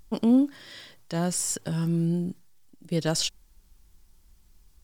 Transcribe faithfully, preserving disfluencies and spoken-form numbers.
dass ähm, wir das